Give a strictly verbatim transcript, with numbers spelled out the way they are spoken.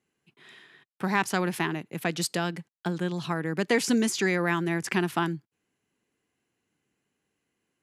Perhaps I would have found it if I just dug a little harder. But there's some mystery around there. It's kind of fun.